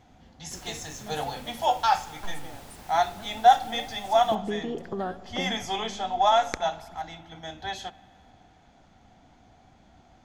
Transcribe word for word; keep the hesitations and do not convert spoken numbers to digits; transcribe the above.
This case is very well. Before us, we came in. And in that meeting, one of the key resolution was that an implementation